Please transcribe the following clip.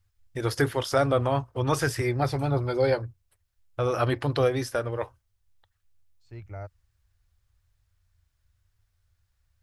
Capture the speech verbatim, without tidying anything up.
y lo estoy forzando, ¿no? O no sé si más o menos me doy a, a, a mi punto de vista, ¿no, bro? Sí, claro.